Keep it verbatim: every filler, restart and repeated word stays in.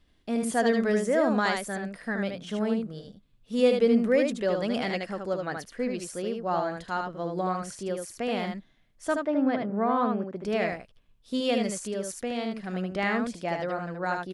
In southern Brazil, my son Kermit joined me. He had been bridge building, and a couple of months previously, while on top of a long steel span, something went wrong with the derrick. He and the steel span coming down together on the rocky